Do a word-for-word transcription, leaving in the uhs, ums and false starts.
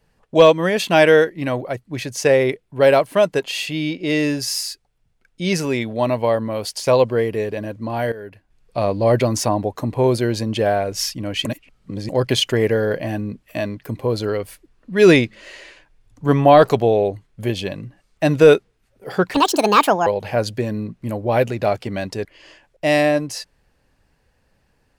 Well, Maria Schneider, you know, I, we should say right out front that she is easily one of our most celebrated and admired uh, large ensemble composers in jazz. You know, she was an orchestrator and and composer of really remarkable vision. And the her connection to the natural world has been, you know, widely documented. And